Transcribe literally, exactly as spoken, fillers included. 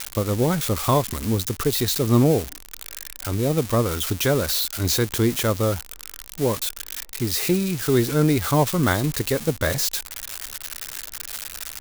But the wife of Halfman was the prettiest of them all, and the other brothers were jealous, and said to each other, "What, is he who is only half a man to get the best?"